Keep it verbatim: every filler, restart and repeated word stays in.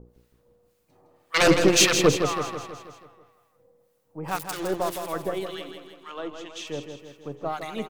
Relationship with God. We have to live up our daily relationship with God. Anything